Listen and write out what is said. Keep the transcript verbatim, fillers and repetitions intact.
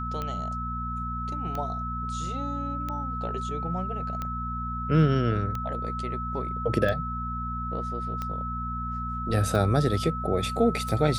とね、でもまあ、じゅうまんからじゅうごまんぐらいかな。うんうん。あればいけるっぽいよ。沖代そうそうそうそう。いやさ、マジで結構飛行機高い